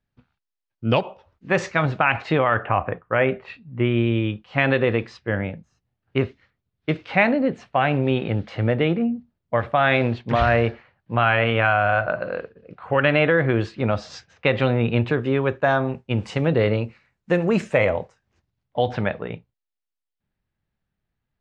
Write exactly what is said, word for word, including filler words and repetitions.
Nope. This comes back to our topic, right? The candidate experience. If if candidates find me intimidating or find my my uh, coordinator who's you know scheduling the interview with them intimidating, then we failed ultimately.